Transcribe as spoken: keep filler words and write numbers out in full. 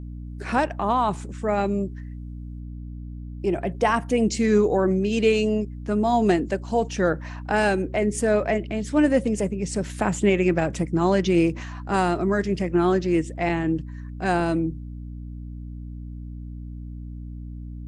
cut off from, you know, adapting to or meeting the moment, the culture. Um, and so, and, and it's one of the things I think is so fascinating about technology, uh, emerging technologies, and um,